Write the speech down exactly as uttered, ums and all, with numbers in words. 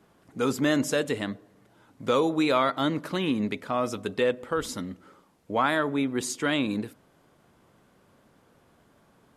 Those men said to him, "Though we are unclean because of the dead person, why are we restrained